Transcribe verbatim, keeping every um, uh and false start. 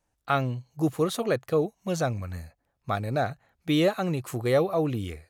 आं गुफुर चकलेटखौ मोजां मोनो मानोना बेयो आंनि खुगाआव आवलियो।